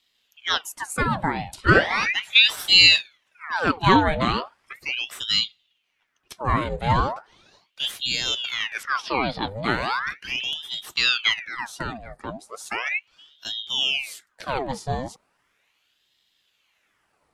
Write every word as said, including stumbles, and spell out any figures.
It's to celebrate. Thank you. Ability. Prime build. Thank you. Source of nine. So here comes the sun. Canvases.